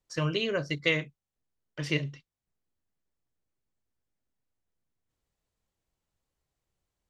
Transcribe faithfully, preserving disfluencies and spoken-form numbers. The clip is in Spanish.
hacer un libro, así que, presidente.